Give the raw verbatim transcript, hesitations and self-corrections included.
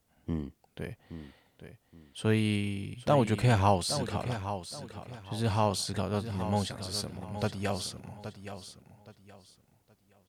嗯，对，嗯，对，所以，但我觉得可以好好思考，可以好好思考，就是好好思考到底你的梦想是什么，到底要什么，到底要什么，到底要什么。